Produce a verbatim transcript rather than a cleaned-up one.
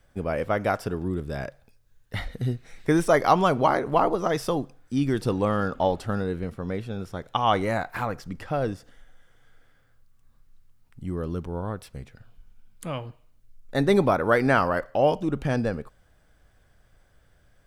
about it, if I got to the root of that, because it's like I'm like, why why was I so eager to learn alternative information? It's like, oh yeah, Alex, because you were a liberal arts major. Oh. And think about it right now, right? All through the pandemic,